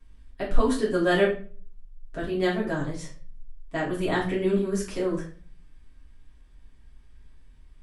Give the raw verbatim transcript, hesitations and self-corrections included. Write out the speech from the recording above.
I posted the letter, but he never got it. That was the afternoon he was killed.